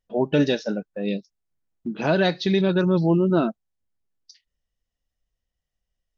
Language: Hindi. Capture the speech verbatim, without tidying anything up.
होटल जैसा लगता है यार। घर एक्चुअली में अगर मैं बोलूँ ना,